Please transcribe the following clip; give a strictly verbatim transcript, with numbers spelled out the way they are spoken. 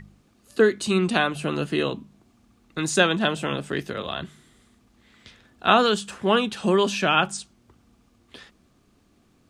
thirteen times from the field and seven times from the free throw line. Out of those twenty total shots,